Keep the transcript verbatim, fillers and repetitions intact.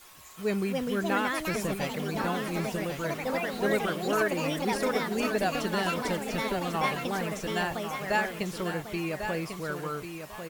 when we, when we we're not specific and we don't use deliberate, deliberate wording, we sort of leave it up to them to, to fill in all the blanks, and that, that can sort of be a place where we're